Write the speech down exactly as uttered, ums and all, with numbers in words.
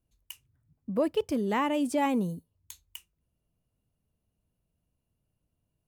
Bokitin Larai ja ne.